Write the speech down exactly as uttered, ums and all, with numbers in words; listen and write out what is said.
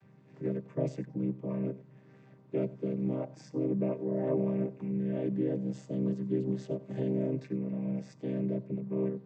got a crescent loop on it. Got the nut slid about where I want it, and the idea of this thing is it gives me something to hang on to when I want to stand up in the boat or